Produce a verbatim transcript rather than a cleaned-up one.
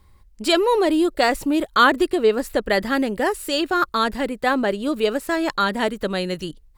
జమ్మూ మరియు కాశ్మీర్ ఆర్థిక వ్యవస్థ ప్రధానంగా సేవా ఆధారిత మరియు వ్యవసాయ ఆధారితమైనది.